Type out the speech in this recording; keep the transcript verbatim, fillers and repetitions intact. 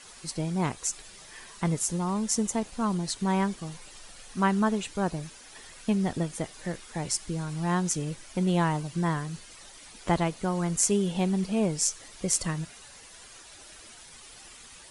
Tuesday next, and it's long since I promised my uncle, my mother's brother, him that lives at Kirkchrist beyond Ramsay in the Isle of Man, that I'd go and see him and his this time.